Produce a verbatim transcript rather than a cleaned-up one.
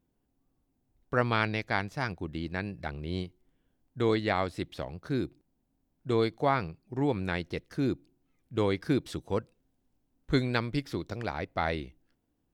ประมาณในการสร้างกุฏินั้นดังนี้โดยยาวสิบสองคืบโดยกว้างร่วมในเจ็ดคืบโดยคืบสุคตพึงนำภิกษุทั้งหลายไป